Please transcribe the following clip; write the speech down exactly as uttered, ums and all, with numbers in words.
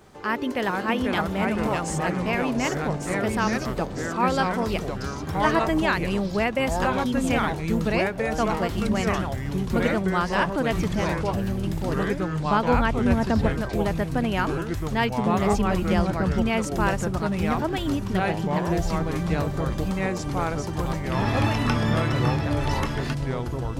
Ating talakayin ang menopause at perimenopause kasama si Doctor Carla Collado. Lahat ng yan ngayong Huwebes ang fifteen ng Oktubre taong twenty twenty. Magandang umaga, tulad sa ten po ang inyong lingkod. Bago ang ating mga tampok na ulat at panayam, narito muna si Maridel Martinez para sa mga pinakamainit na balita. Si Maridel Martinez para sa mga pinakamainit na balita.